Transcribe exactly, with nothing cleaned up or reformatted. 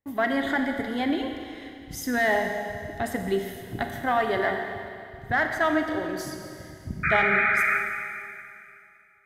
Wanneer gaan dit reën nie? So, asseblief, ek vra julle, werk saam met ons, dan